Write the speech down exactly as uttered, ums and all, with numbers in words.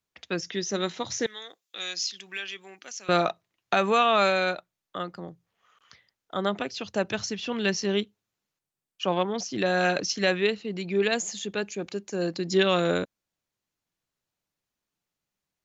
Parce que ça va forcément, heu, si le doublage est bon ou pas, ça va avoir, heu, un comment? Un impact sur ta perception de la série. Genre vraiment si la si la V F est dégueulasse, je sais pas, tu vas peut-être, heu, te dire, heu